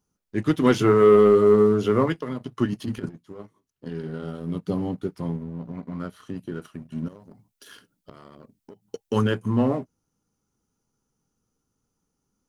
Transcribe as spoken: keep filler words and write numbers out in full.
Écoute, moi, je, j'avais envie de parler un peu de politique avec toi, et euh, notamment peut-être en, en- en Afrique et l'Afrique du Nord. Euh, Honnêtement,